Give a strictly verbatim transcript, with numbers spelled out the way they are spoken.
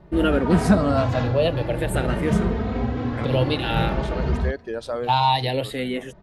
Una vergüenza de las gilipollas, me parece hasta gracioso. Pero mira... Sabe usted que ya sabe... Ah, ya lo sé, y eso